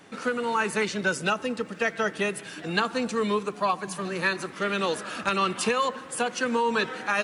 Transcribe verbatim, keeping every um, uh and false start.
Criminalization does nothing to protect our kids, nothing to remove the profits from the hands of criminals. And until such a moment as